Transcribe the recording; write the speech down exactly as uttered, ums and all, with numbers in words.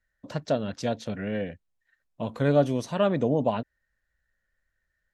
탔잖아, 지하철을. 어, 그래가지고 사람이 너무 많,